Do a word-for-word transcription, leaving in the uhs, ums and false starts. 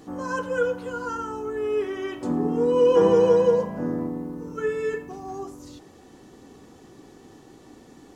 that will carry two.